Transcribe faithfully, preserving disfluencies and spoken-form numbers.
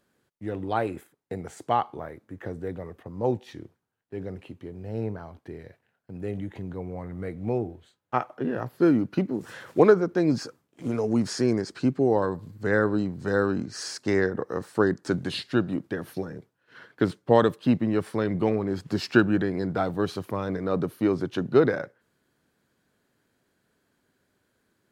your life in the spotlight because they're going to promote you. They're going to keep your name out there, and then you can go on and make moves. I, yeah, I feel you. People, one of the things, you know, we've seen is people are very, very scared or afraid to distribute their flame. Because part of keeping your flame going is distributing and diversifying in other fields that you're good at.